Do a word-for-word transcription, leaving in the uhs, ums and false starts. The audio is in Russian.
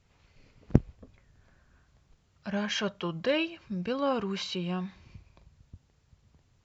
раша тудей белоруссия